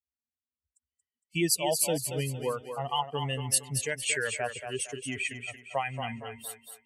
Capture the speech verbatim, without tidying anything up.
He is also doing work on Oppermann's conjecture about the distribution of prime numbers.